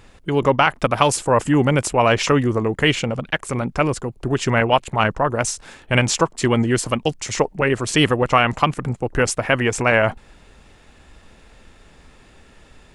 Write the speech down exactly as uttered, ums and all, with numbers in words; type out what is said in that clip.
We will go back to the house for a few minutes while I show you the location of an excellent telescope to which you may watch my progress, and instruct you in the use of an ultra-short-wave receiver which I am confident will pierce the heaviest layer.